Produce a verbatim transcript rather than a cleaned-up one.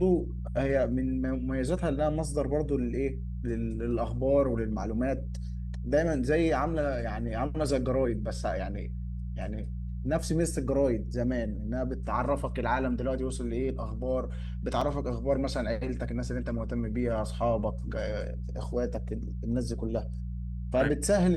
هي من مميزاتها انها مصدر برضو للايه لل- للاخبار وللمعلومات. دايما زي عامله يعني عامله زي الجرايد، بس يعني يعني نفس ميزه الجرايد زمان، انها بتعرفك العالم دلوقتي وصل لايه الاخبار. بتعرفك اخبار مثلا عيلتك، الناس اللي انت مهتم بيها، اصحابك، آه، اخواتك، الناس دي كلها. فبتسهل